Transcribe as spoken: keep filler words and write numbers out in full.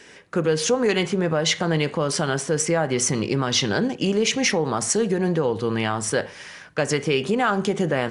Kıbrıs Rum Yönetimi Başkanı Nikos Anastasiadis'in imajının iyileşmiş olması yönünde olduğunu yazdı. Gazete yine ankete dayanan